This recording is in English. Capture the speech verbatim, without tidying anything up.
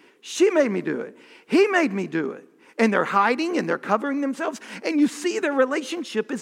She made me do it. He made me do it. And they're hiding and they're covering themselves. And you see their relationship is